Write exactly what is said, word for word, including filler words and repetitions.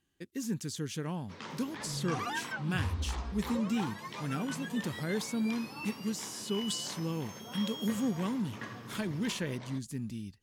It isn't a search at all. Don't search, match with Indeed. When I was looking to hire someone, it was so slow and overwhelming. I wish I had used Indeed.